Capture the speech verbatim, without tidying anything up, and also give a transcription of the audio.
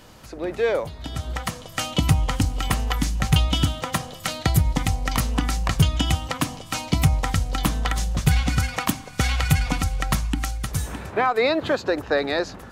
Possibly do. Now the interesting thing is,